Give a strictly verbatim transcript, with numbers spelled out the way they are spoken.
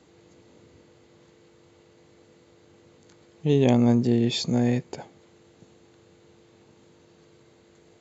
я надеюсь на это